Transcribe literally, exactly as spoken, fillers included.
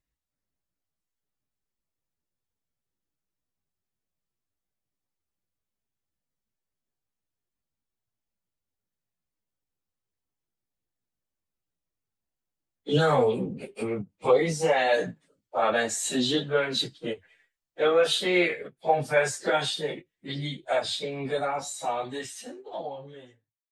Não, pois é, parece gigante aqui. Eu achei, confesso que eu achei, e achei engraçado esse nome.